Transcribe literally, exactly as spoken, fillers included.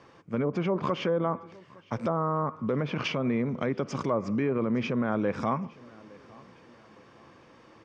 ואני רוצה לשאול אותך שאלה. אתה במשך שנים היית צריך להסביר למי שמעליך